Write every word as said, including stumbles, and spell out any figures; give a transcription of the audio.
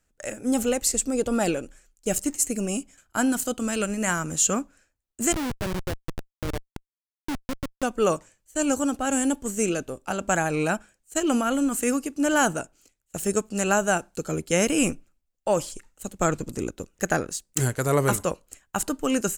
μια βλέψη, ας πούμε, για το μέλλον. Και αυτή τη στιγμή, αν αυτό το μέλλον είναι άμεσο, δεν είναι το απλό. Θέλω εγώ να πάρω ένα ποδήλατο, αλλά παράλληλα θέλω μάλλον να φύγω και από την Ελλάδα. Θα φύγω από την Ελλάδα το καλοκαίρι? Όχι, θα το πάρω το ποδήλατο. Κατάλαβες? Ναι, καταλαβαίνω. Αυτό. Αυτό πολύ το